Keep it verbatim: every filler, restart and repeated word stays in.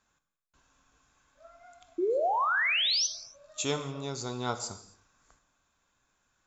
чем мне заняться